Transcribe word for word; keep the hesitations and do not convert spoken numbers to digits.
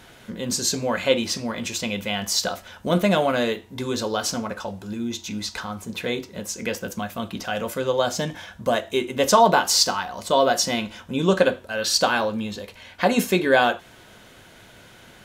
into some more heady, some more interesting advanced stuff. One thing I want to do is a lesson I want to call Blues Juice Concentrate. It's, I guess that's my funky title for the lesson, but it, that's all about style. It's all about saying, when you look at a, at a style of music, how do you figure out